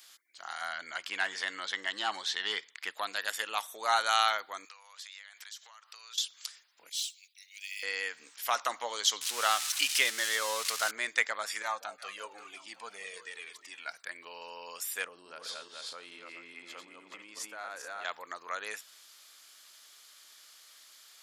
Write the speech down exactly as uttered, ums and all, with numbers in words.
O sea, aquí nadie se, nos engañamos, se ve que cuando hay que hacer la jugada, cuando se llega en tres cuartos, pues eh, falta un poco de soltura y que me veo totalmente capacitado, tanto yo como el equipo, de, de revertirla. Tengo cero dudas, cero dudas. Soy, soy muy optimista ya por naturaleza.